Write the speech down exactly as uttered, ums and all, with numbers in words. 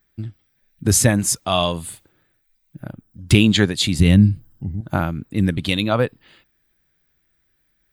the sense of uh, danger that she's in mm-hmm. um, in the beginning of it.